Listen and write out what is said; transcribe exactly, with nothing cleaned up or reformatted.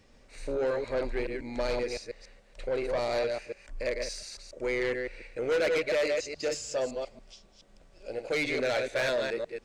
four hundred minus twenty-five x squared. And where did I get that? It's just some an equation that I found. It, it